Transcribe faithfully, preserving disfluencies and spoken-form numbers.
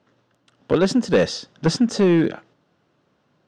But listen to this. Listen to